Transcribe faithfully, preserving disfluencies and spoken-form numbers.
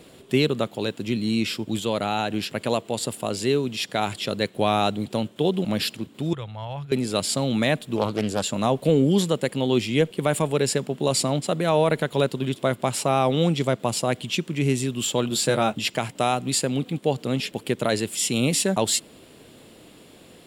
da coleta de lixo, os horários, para que ela possa fazer o descarte adequado. Então, toda uma estrutura, uma organização, um método organizacional com o uso da tecnologia que vai favorecer a população, saber a hora que a coleta do lixo vai passar, onde vai passar, que tipo de resíduo sólido será descartado. Isso é muito importante porque traz eficiência, auxílio